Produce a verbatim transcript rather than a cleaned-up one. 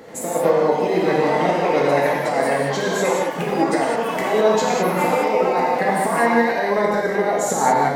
È stato qui regolamentato dalla campagna Vincenzo Luca, che ha lanciato la campagna e una terra sana.